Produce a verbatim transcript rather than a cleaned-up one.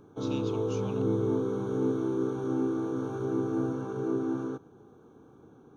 se soluciona.